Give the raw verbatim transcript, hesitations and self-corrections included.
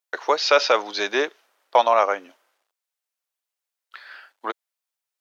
Chaque fois, ça, ça va vous aider pendant la réunion.